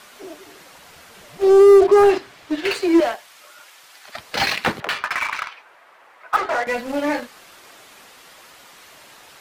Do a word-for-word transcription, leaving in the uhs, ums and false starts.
Oh god, did you see that? I'm sorry guys, I'm gonna have